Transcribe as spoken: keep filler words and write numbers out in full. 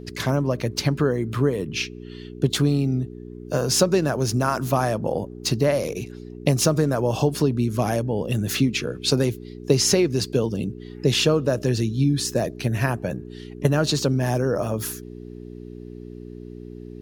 kind of like a temporary bridge between uh, something that was not viable today and something that will hopefully be viable in the future. So they've they saved this building. They showed that there's a use that can happen. And now it's just a matter of